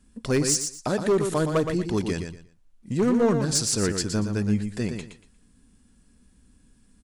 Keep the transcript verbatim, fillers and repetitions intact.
place I'd go to find my people again. You're more necessary to them than you think.